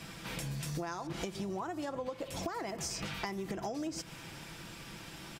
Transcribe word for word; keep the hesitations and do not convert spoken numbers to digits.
Well, if you want to be able to look at planets and you can only